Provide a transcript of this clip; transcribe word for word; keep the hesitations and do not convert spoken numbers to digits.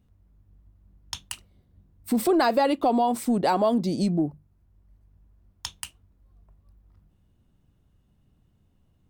Fufu na very common food among the Igbo.